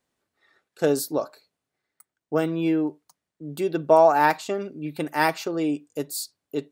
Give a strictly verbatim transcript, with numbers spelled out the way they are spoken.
Because look, when you do the ball action, you can actually, it's it